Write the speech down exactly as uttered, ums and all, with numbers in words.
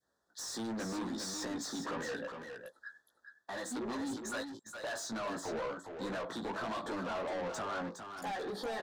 seen the movie since he premiered it. And it's the movie he's like best known for. You know, people come up to him about it all the time. Uh, you can't